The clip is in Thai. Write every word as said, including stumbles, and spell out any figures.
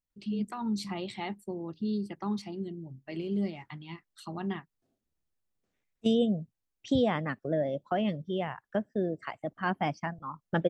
ที่ต้องใช้แคชโฟลที่จะต้องใช้เงินหมุนไปเรื่อยๆอ่ะอันเนี้ยเขาว่าหนักจริงพี่อะหนักเลยเพราะอย่างพี่อะก็คือขายเสื้อผ้าแฟชั่นเนาะมันเป็น